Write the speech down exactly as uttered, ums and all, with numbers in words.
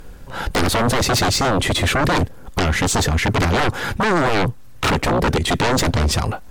打算再写写信去去书店，二十四小时不打烊，那我可真的得去掂下端详了。